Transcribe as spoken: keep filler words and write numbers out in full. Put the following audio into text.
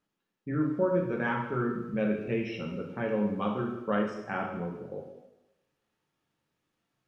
He reported that after meditation, the title "Mother Thrice Admirable"